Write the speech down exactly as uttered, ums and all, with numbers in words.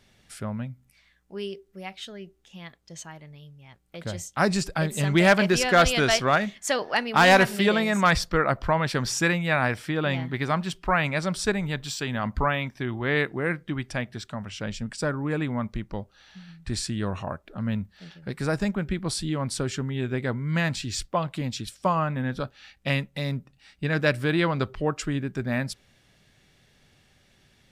filming? We we actually can't decide a name yet. It okay. just I just I, and we haven't discussed this, invite, right? So I mean, I had a feeling meetings. in my spirit. I promise you, I'm sitting here. And I had a feeling yeah. because I'm just praying as I'm sitting here. Just so you know, I'm praying through where where do we take this conversation? Because I really want people mm-hmm. to see your heart. I mean, because I think when people see you on social media, they go, "Man, she's spunky and she's fun," and it's and and you know that video on the porch where you did the dance.